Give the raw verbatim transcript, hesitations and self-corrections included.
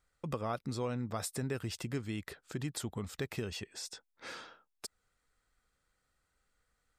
beraten sollen, was denn der richtige Weg für die Zukunft der Kirche ist.